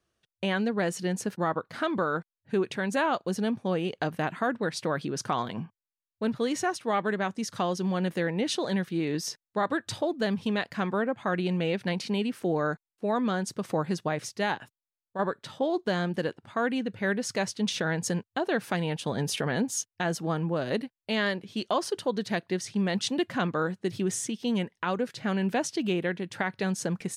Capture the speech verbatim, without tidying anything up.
and the residence of Robert Cumber, who it turns out was an employee of that hardware store he was calling. When police asked Robert about these calls in one of their initial interviews, Robert told them he met Cumber at a party in May of nineteen eighty-four, four months before his wife's death. Robert told them that at the party, the pair discussed insurance and other financial instruments, as one would, and he also told detectives he mentioned to Cumber that he was seeking an out-of-town investigator to track down some